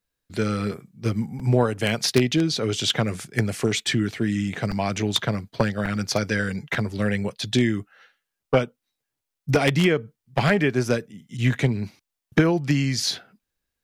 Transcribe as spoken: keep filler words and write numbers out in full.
the the more advanced stages. I was just kind of in the first two or three kind of modules, kind of playing around inside there and kind of learning what to do. But the idea behind it is that you can build these